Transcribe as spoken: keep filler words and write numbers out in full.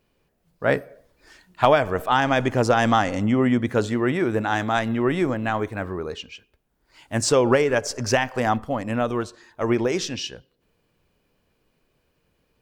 Right? However, if I am I because I am I, and you are you because you are you, then I am I and you are you, and now we can have a relationship. And so, Ray, that's exactly on point. In other words, a relationship